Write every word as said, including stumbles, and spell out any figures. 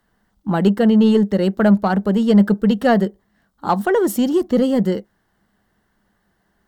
மடிக்கணினியில் திரைப்படம் பார்ப்பது எனக்கு பிடிக்காது. அவ்வளவு சிறிய திரை அது.